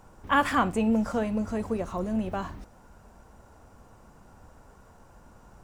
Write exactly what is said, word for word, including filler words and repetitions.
อาถามจริงมึงเคยมึงเคยคุยกับเขาเรื่องนี้ปะ